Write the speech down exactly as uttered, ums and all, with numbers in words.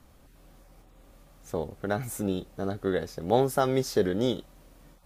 そうフランスにななくぐらいして、モン・サン・ミッシェルに